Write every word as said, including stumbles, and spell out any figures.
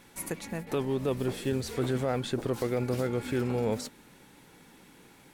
To był dobry film, spodziewałem się propagandowego filmu o